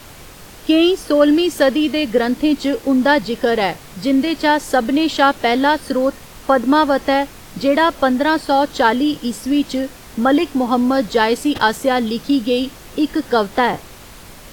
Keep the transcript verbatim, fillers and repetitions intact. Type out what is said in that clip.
केईं सोह्लमीं सदी दे ग्रंथें च उं'दा जिकर ऐ, जिं'दे चा सभनें शा पैह्‌ला स्रोत पद्मावत ऐ, जेह्‌ड़ा पंदरां सौ चाली ईस्वी च मलिक मुहम्मद जायसी आसेआ लिखी गेई इक कविता ऐ।